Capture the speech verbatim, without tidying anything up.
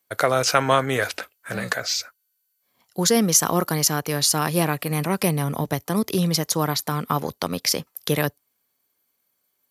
aika lailla samaa mieltä hänen kanssaan. Useimmissa organisaatioissa hierarkinen rakenne on opettanut ihmiset suorastaan avuttomiksi, kirjoittaa